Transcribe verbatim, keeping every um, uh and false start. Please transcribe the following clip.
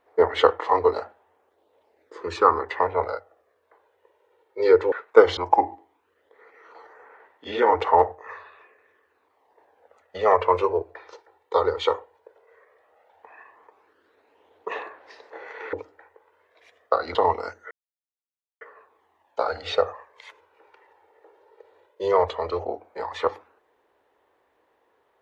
两下穿过来，从下面穿上来，捏住带石扣，一样长，一样长之后打两下，打一上来，打一下，一样长之后两下。